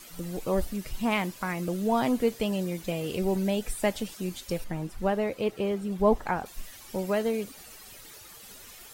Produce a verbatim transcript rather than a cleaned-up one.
or if you can find the one good thing in your day, it will make such a huge difference. Whether it is you woke up, or whether